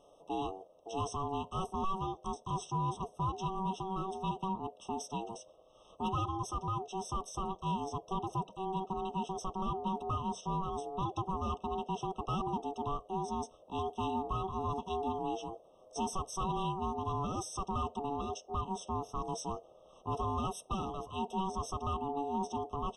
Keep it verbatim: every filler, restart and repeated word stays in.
Just on the earth level, this destroys a third generation landfill in rupture status. Related to satellite GSAT seven A is a thirty-fifth Indian communication satellite built by Australia's multi-provide communication capability to the easiest L K U band over the Indian region. GSAT seven A will be the last satellite to be launched by Israel for this year. With a lifespan of eight years, the satellite will be used in